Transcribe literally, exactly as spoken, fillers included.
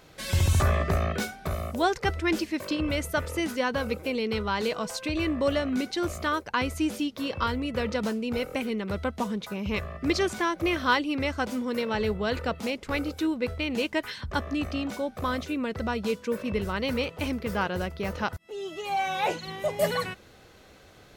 World cup twenty fifteen में सबसे ज्यादा विकेटें लेने वाले Australian bowler Mitchell Starc ICC की आलमी दर्जाबंदी में पहले नंबर पर पहुंच गए हैं। मिचेल स्टार्क ने हाल ही में खत्म होने वाले वर्ल्ड कप में बाईस विकेटें लेकर अपनी टीम को पांचवी मर्तबा ये ट्रॉफी दिलवाने में अहम किरदार अदा किया था।